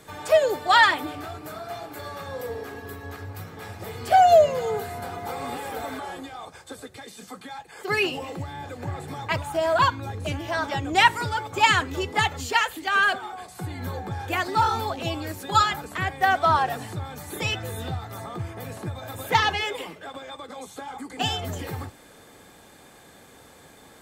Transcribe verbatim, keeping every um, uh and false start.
two, one. Two. Three. Exhale up, inhale down. Never look down. Keep that chest up. Get low in your squat at the bottom. Six, seven, eight,